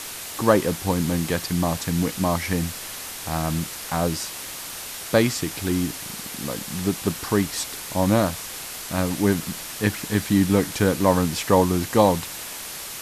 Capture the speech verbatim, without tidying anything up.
great appointment getting Martin Whitmarsh in um, as basically like the, the priest on earth. Uh, with if if you looked at Lawrence Stroll as God,